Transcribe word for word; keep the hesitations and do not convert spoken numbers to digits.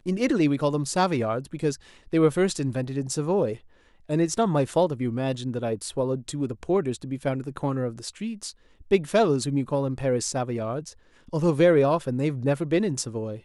In Italy, we call them Savoyards because they were first invented in Savoy. And it's not my fault if you imagined that I'd swallowed two of the porters to be found at the corner of the streets, big fellows whom you call in Paris Savoyards, although very often they've never been in Savoy.